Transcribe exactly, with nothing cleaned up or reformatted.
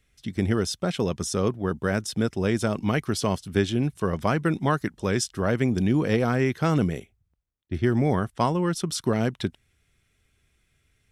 You can hear a special episode where Brad Smith lays out Microsoft's vision for a vibrant marketplace driving the new A I economy. To hear more, follow or subscribe to